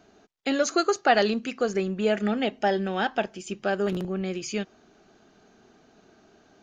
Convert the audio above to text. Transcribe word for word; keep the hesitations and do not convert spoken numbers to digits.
En los Juegos Paralímpicos de Invierno Nepal no ha participado en ninguna edición.